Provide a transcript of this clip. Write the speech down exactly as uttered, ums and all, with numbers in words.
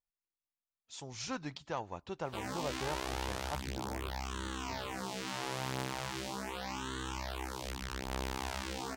Son jeu de guitare-voix totalement novateur fait rapidement.